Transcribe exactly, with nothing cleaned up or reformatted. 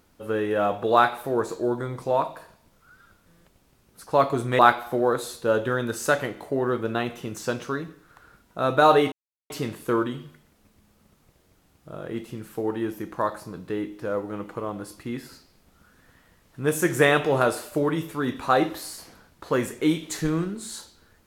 The uh, Black Forest organ clock. This clock was made in Black Forest uh, during the second quarter of the nineteenth century, uh, about eighteen thirty. Uh, eighteen forty is the approximate date uh, we're going to put on this piece. And this example has forty-three pipes, plays eight tunes,